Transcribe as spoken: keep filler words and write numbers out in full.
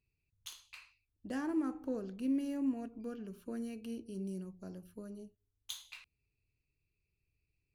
Dano mapol gimiyo mot bot lupwonyegi i nino pa lupwonye.